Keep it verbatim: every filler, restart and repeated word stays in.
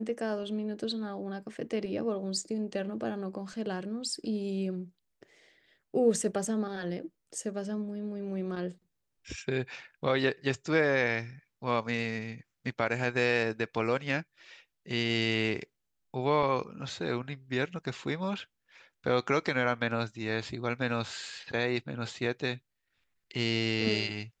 cada dos minutos en alguna cafetería o algún sitio interno para no congelarnos y uh, se pasa mal, ¿eh? Se pasa muy, muy, muy mal. Sí. Bueno, yo, yo estuve, bueno, mi, mi pareja es de, de Polonia y hubo, no sé, un invierno que fuimos, pero creo que no eran menos diez, igual menos seis, menos siete. Mm, Y